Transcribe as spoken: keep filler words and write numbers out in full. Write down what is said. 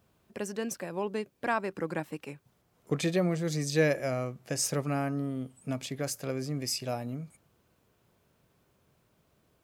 Prezidentské volby právě pro grafiky. Určitě můžu říct, že ve srovnání například s televizním vysíláním,